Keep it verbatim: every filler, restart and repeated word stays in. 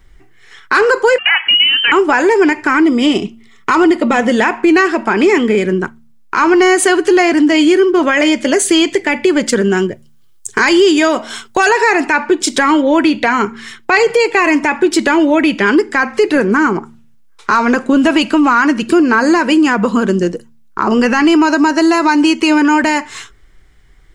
அங்க போய் வல்லவனை காணுமே. அவனுக்கு பதிலா பினாகபாணி அங்க இருந்தான். அவனை செவுத்துல இருந்த இரும்பு வளையத்துல சேர்த்து கட்டி வச்சிருந்தாங்க. ஐயோ, கொலைகாரன் தப்பிச்சுட்டான் ஓடிட்டான், பைத்தியக்காரன் தப்பிச்சுட்டான் ஓடிட்டான்னு கத்திட்டு இருந்தான் அவன். அவனை குந்தவைக்கும் வானதிக்கும் நல்லாவே ஞாபகம் இருந்தது. அவங்க தானே முத முதல்ல வந்தியத்தேவனோட